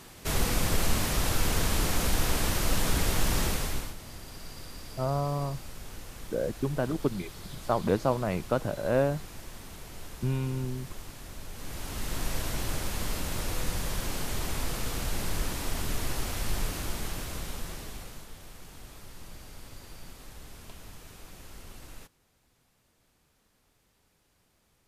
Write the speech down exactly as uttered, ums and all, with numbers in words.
Ờ, để chúng ta rút kinh nghiệm sau để sau này có thể ừm,